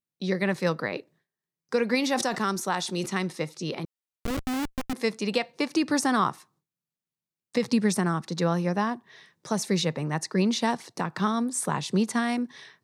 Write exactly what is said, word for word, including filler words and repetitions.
You're going to feel great. Go to greenchef.com slash me time 50 and fifty to get fifty percent off. fifty percent off. Did you all hear that? Plus free shipping. That's greenchef.com slash me time